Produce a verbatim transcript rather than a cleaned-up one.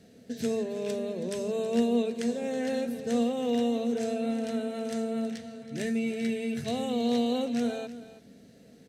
تو گرفتارم نمیخوام